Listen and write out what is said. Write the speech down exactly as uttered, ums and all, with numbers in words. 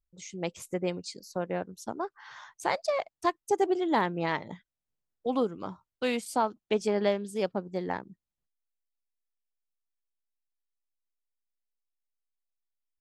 düşünmek istediğim için soruyorum sana. Sence taklit edebilirler mi yani? Olur mu? Duyuşsal becerilerimizi yapabilirler mi?